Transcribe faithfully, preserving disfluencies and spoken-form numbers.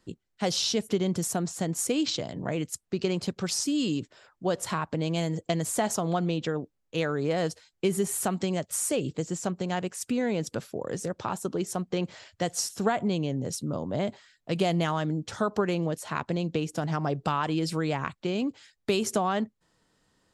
has shifted into some sensation, right? It's beginning to perceive what's happening and, and assess on one major area. Is, is this something that's safe? Is this something I've experienced before? Is there possibly something that's threatening in this moment? Again, now I'm interpreting what's happening based on how my body is reacting, based on